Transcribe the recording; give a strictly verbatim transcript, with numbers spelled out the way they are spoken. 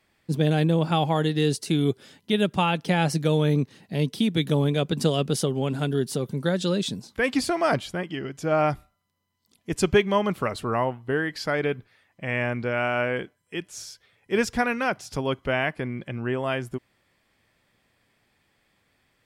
Man, I know how hard it is to get a podcast going and keep it going up until episode one hundred. So congratulations. Thank you so much. Thank you. It's uh, it's a big moment for us. We're all very excited, and uh, it's it is kind of nuts to look back and, and realize that